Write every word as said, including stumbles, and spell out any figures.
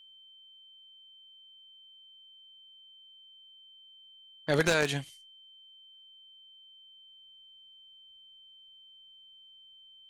É verdade.